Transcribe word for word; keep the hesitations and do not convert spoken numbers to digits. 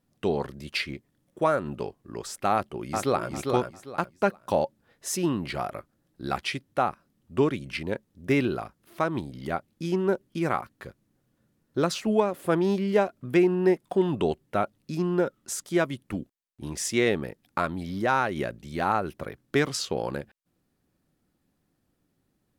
quattordici, quando lo Stato islamico attaccò Sinjar, la città d'origine della famiglia in Iraq. La sua famiglia venne condotta in schiavitù insieme a migliaia di altre persone